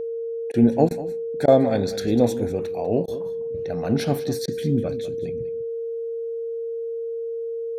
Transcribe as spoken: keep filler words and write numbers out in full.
Zu den Aufgaben eines Trainers gehört auch, der Mannschaft Disziplin beizubringen.